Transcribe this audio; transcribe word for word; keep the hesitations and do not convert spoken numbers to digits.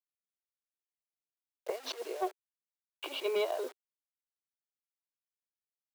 ¿En serio? ¡Qué genial!